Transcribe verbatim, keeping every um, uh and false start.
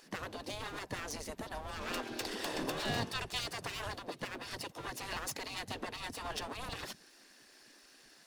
تعددية وتعزيز تنوعها. تركيا تتعهد بتعبئة قوتها العسكرية البرية والجوية